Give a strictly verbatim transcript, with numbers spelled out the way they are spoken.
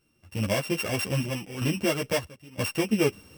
den Rausweg aus unserem Olympia-Reporter-Team aus Tokio.